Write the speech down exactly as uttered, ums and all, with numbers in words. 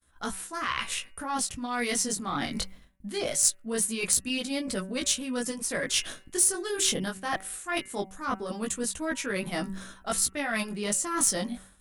A flash crossed Marius's mind. This was the expedient of which he was in search, the solution of that frightful problem which was torturing him, of sparing the assassin